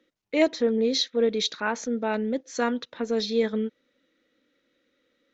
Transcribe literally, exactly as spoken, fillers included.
Irrtümlich wurde die Straßenbahn mitsamt Passagieren